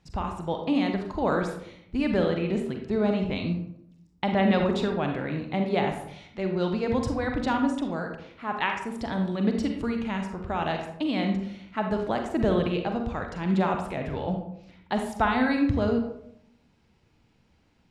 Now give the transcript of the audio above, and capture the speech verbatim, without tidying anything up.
It's possible, and of course, the ability to sleep through anything. And I know what you're wondering, and yes, they will be able to wear pajamas to work, have access to unlimited free Casper products, and have the flexibility of a part-time job schedule. Aspiring pro...